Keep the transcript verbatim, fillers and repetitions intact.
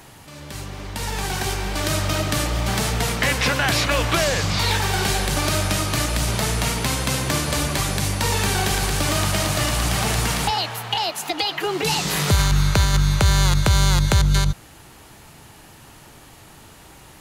International Bits. It's, it's the Big Room Blitz.